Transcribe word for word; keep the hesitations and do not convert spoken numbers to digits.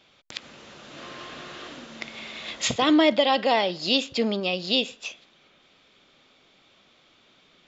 самая дорогая есть у меня есть